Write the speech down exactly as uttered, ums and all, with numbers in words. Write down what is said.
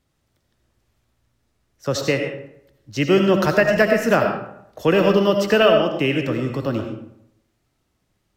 そして自分の形だけすらこれほどの力を持っているということに。